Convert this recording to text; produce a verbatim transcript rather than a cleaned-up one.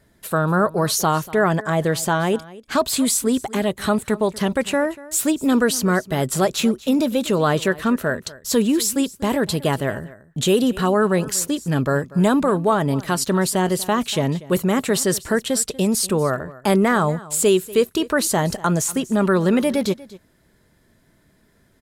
Firmer or softer on either side? Helps you sleep at a comfortable temperature? Sleep Number smart beds let you individualize your comfort, so you sleep better together. J D Power ranks Sleep Number number one in customer satisfaction with mattresses purchased in-store. And now, save fifty percent on the Sleep Number limited edition.